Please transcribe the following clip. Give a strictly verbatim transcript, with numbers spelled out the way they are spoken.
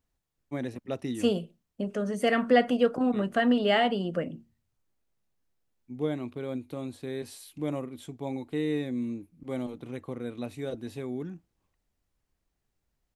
comer ese platillo. Sí, entonces era un platillo como muy familiar y bueno, Bueno, pero entonces, bueno, r- supongo que, mm, bueno, recorrer la ciudad de Seúl